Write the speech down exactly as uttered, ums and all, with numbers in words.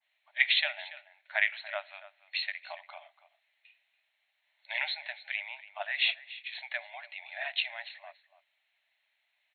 excelent, care ilustrează biserica locală. Noi nu suntem primii aleși, ci suntem ultimii, aia cei mai slabi.